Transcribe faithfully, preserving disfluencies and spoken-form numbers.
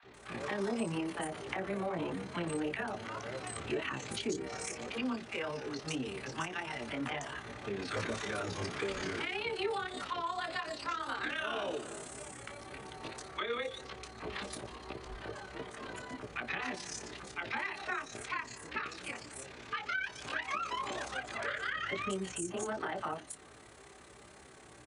And living means that every morning when you wake up, you have to choose. Anyone failed, it was me, because Mike and I had a vendetta. Please, hook up the guys on failure. Any of you on call? I've got a trauma. No! Wait, wait, wait. I passed. I passed. Pass, pass, pass, yes. I passed. Which means using what life offers.